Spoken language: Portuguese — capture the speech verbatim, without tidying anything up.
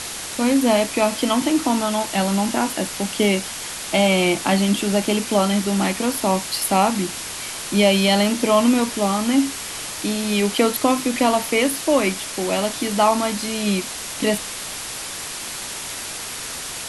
Pois é, pior que não tem como eu não- ela não ter acesso, porque é, a gente usa aquele planner do Microsoft, sabe? E aí ela entrou no meu planner e o que eu desconfio que ela fez foi, tipo, ela quis dar uma de